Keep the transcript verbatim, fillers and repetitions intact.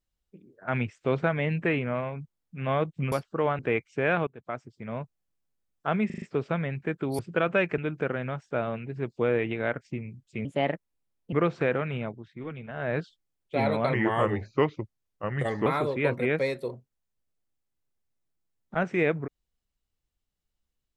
amistosamente y no, no, no vas probando, te excedas o te pases, sino amistosamente tú se trata de que ande el terreno hasta donde se puede llegar sin, sin ser grosero ni abusivo ni nada de eso, Claro, sino Sí, calmado, amistoso, amistoso, calmado, sí, con así es, respeto. así es, bro.